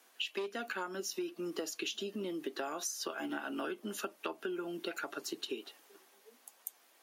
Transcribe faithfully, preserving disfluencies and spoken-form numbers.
Später kam es wegen des gestiegenen Bedarfs zu einer erneuten Verdoppelung der Kapazität.